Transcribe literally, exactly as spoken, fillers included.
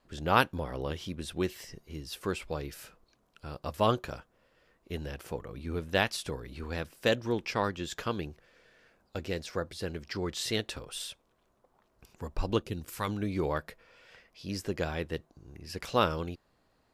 was not Marla. He was with his first wife, uh, Ivanka, in that photo. You have that story. You have federal charges coming against Representative George Santos, Republican from New York. He's the guy that, he's a clown. He,